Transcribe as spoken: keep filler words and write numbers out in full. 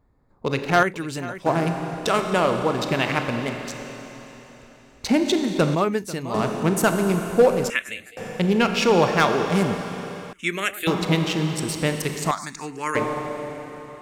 or the characters in the play don't know what is going to happen next. Tension is the moments in life when something important is happening and you're not sure how it will end. You might feel tension, suspense, excitement, or worry.